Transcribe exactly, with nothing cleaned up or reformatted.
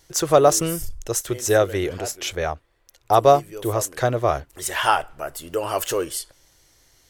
zu verlassen, das tut sehr weh und ist schwer. Aber du hast keine Wahl.